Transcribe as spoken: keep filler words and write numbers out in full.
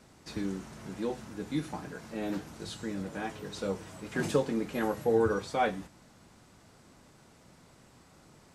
to the, view, the viewfinder and the screen in the back here. So if you're tilting the camera forward or aside,